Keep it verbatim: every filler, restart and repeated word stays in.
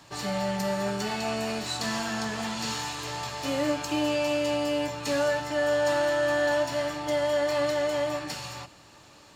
generation. You keep your covenant.